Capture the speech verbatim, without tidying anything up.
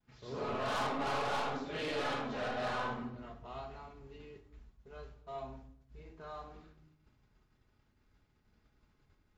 Suram balam striyam jadam Napanam di ratam hitam